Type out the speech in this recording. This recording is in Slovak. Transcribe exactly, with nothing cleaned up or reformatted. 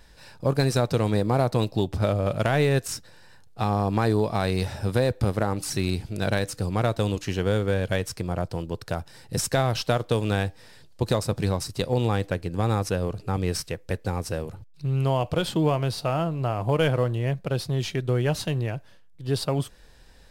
Organizátorom je Marathon klub Rajec a majú aj web v rámci rajeckého maratónu, čiže w w w bodka rajecký maratón bodka es ká. Štartovné, pokiaľ sa prihlásite online, tak je dvanásť eur, na mieste pätnásť eur. No a presúvame sa na Horehronie, presnejšie do Jasenia, kde sa us...